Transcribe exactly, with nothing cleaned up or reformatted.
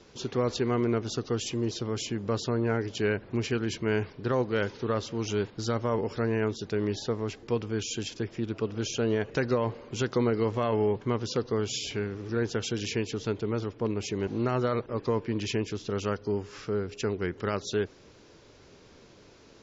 Sytuację mamy na wysokości miejscowości Basonia, gdzie musieliśmy drogę, która służy za wał ochraniający tę miejscowość, podwyższyć. W tej chwili podwyższenie tego rzekomego wału ma wysokość w granicach sześćdziesięciu centymetrów. Podnosimy nadal około pięćdziesięciu strażaków w ciągłej pracy.